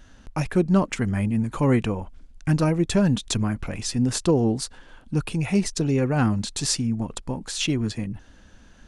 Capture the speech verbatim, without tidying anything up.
I could not remain in the corridor, and I returned to my place in the stalls, looking hastily around to see what box she was in.